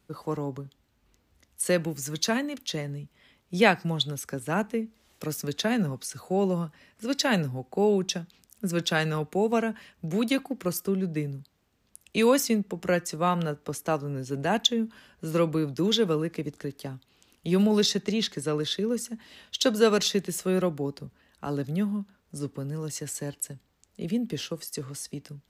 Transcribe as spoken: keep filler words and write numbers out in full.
хвороби. Це був звичайний вчений. Як можна сказати про звичайного психолога, звичайного коуча, звичайного повара, будь-яку просту людину. І ось він попрацював над поставленою задачею, зробив дуже велике відкриття. Йому лише трішки залишилося, щоб завершити свою роботу, але в нього зупинилося серце, і він пішов з цього світу.